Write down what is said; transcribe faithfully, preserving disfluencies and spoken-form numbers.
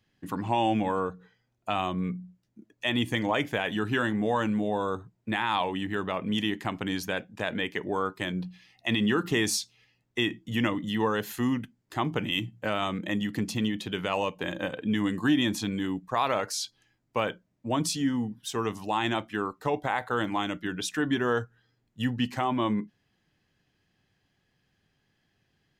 from home or um, anything like that. You're hearing more and more now. You hear about media companies that that make it work, and and in your case, it you know you are a food company um, and you continue to develop uh, new ingredients and new products. But once you sort of line up your co-packer and line up your distributor, you become a